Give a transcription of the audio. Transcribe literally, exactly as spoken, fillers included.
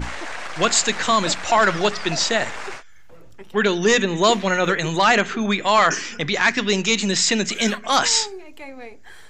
What's to come is part of what's been said. We're to live and love one another in light of who we are and be actively engaging the sin that's in us. Okay, wait.